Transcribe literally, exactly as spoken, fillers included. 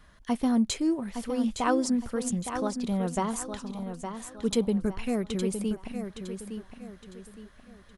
I found two or three thousand persons collected in a vast hall, which had been prepared to receive him.